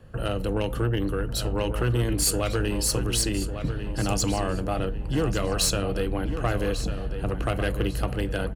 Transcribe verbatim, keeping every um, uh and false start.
of the Royal Caribbean Group. So Royal Caribbean, Celebrity, Silversea, and Azamara. And about a year ago or so, they went private, have a private equity company that